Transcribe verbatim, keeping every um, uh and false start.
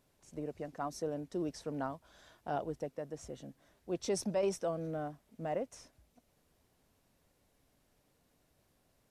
It's the European Council, and two weeks from now uh, we'll take that decision, which is based on uh, merit,